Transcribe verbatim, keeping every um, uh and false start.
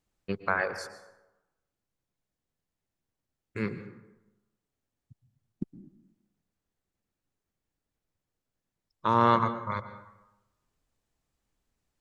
明白了。嗯，啊，